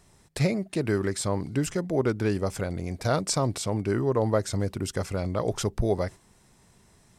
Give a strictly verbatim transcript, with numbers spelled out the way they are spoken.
tänker du liksom, du ska både driva förändring internt samtidigt som du och de verksamheter du ska förändra också påverkar